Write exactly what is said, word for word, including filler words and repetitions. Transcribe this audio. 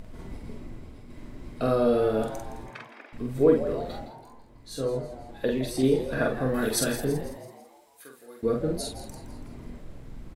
Uh, Void build. So, as you see, I have Harmonic Siphon for Void weapons.